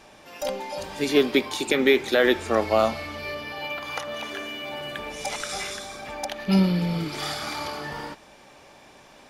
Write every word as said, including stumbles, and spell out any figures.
I think he'll be, he can be a cleric for a while. Hmm.